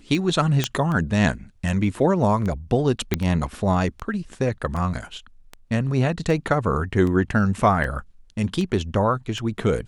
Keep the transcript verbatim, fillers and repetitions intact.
He was on his guard then, and before long the bullets began to fly pretty thick among us, and we had to take cover to return fire and keep as dark as we could.